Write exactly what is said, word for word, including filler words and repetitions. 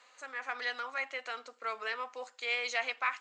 Essa minha família não vai ter tanto problema porque já repartiu.